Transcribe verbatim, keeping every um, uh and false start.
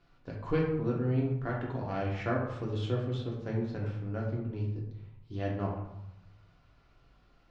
The quick, glittering, practical eye, sharp for the surface of things and for nothing beneath it, he had not.